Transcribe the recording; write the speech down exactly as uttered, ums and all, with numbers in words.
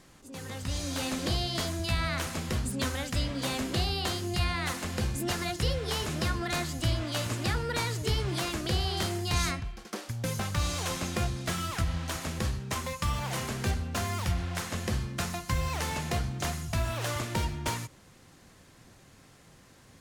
С днем рождения меня, с днем рождения меня, с днем рождения, с днем рождения, с днем рождения меня.